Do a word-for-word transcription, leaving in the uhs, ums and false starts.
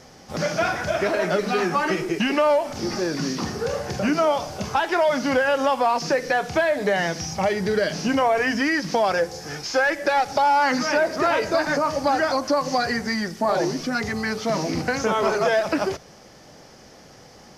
You know, you know, I can always do the Ed Lover, I'll shake that thing dance. How you do that? You know, at Eazy-E's party. Shake that thing, shake right, that thing. Don't talk about, got... don't talk about Eazy-E's party. Oh. We trying to get me in trouble, man. Sorry about that.